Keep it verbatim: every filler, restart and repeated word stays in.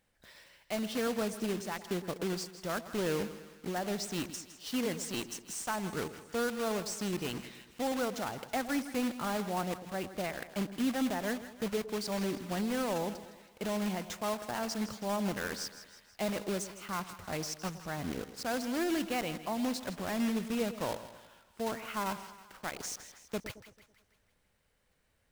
And here was the exact vehicle. It was dark blue, leather seats, heated seats, sunroof, third row of seating, four-wheel drive, everything I wanted right there. And even better, the vehicle was only one year old, it only had twelve thousand kilometers, and it was half price of brand new. So I was literally getting almost a brand new vehicle for half price. The